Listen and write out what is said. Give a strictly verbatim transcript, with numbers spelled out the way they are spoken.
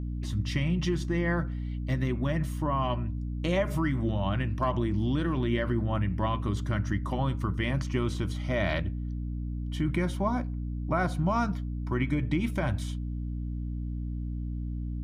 some changes there, and they went from everyone, and probably literally everyone in Broncos country, calling for Vance Joseph's head, to guess what? Last month, pretty good defense.